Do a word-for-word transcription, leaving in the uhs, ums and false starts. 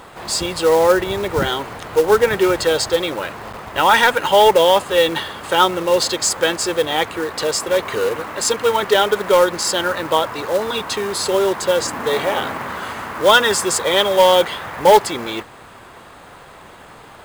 Seeds are already in the ground, but we're going to do a test anyway. Now, I haven't hauled off and found the most expensive and accurate test that I could. I simply went down to the garden center and bought the only two soil tests that they have. One is this analog multimeter.